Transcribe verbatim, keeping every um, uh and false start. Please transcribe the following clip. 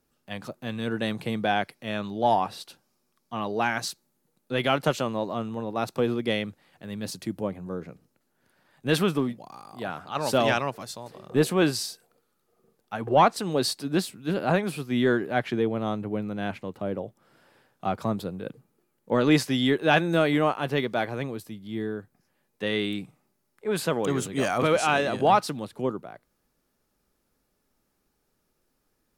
and and Notre Dame came back and lost on a last. They got a touchdown on, the, on one of the last plays of the game, and they missed a two point conversion. And this was the wow. Yeah, I don't know. So, if, yeah, I don't know if I saw that. This was. I Watson was st- this, this. I think this was the year actually they went on to win the national title. Uh, Clemson did, or at least the year. I didn't know. You know, what, I take it back. I think it was the year they. It was several it years was, ago. Yeah, I was but, say, uh, yeah. Watson was quarterback.